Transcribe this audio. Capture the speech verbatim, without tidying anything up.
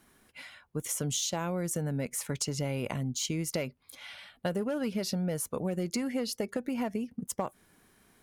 with some showers in the mix for today and Tuesday. Now, they will be hit and miss, but where they do hit, they could be heavy. It's spot